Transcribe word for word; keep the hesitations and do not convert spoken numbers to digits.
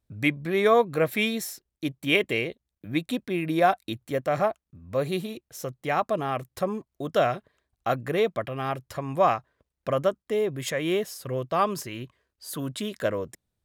Bibliographies इत्येते Wikipedia इत्यतः बहिः सत्यापनार्थम् उत अग्रे पठनार्थं वा प्रदत्ते विषये स्रोतांसि सूचीकरोति।